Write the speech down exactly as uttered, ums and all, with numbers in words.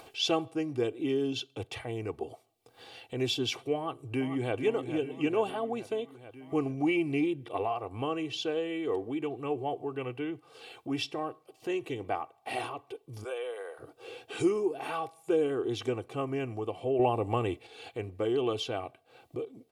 something that is attainable. And it says, what do you have? You know, you, you know how we think when we need a lot of money, say, or we don't know what we're going to do? We start thinking about out there. Who out there is going to come in with a whole lot of money and bail us out? But